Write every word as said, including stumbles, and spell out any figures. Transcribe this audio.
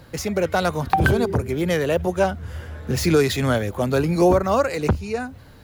Siempre están las constituciones porque viene de la época del siglo diecinueve, cuando el gobernador elegía